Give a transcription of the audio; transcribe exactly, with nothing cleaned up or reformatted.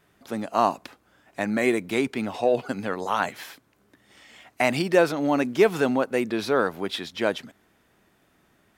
something up and made a gaping hole in their life. And he doesn't want to give them what they deserve, which is judgment.